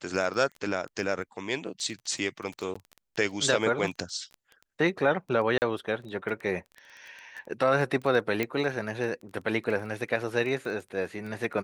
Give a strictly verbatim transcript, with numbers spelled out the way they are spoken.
Entonces, la verdad, te la, te la recomiendo. Si, si de pronto te ¿De gusta, me acuerdo? cuentas. Sí, claro, la voy a buscar. Yo creo que todo ese tipo de películas, en ese, de películas, en este caso series, este, sí, en ese